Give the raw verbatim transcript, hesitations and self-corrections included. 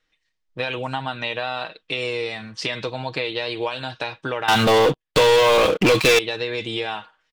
De alguna manera, eh, siento como que ella igual no está explorando todo lo que ella debería